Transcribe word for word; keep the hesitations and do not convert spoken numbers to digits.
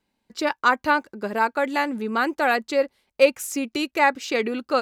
सांजचें आठांक घराकडल्यान विमानतळाचेर एक सिटी कॅब शॅड्युल कर